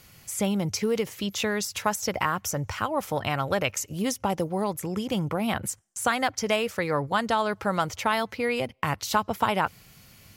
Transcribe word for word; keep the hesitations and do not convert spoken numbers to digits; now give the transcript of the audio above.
Same intuitive features, trusted apps, and powerful analytics used by the world's leading brands. Sign up today for your one dollar per month trial period at Shopify dot com.